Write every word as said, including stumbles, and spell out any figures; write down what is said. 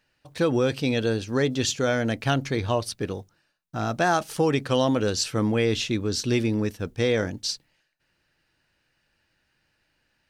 doctor working at a registrar in a country hospital, uh, about forty kilometres from where she was living with her parents.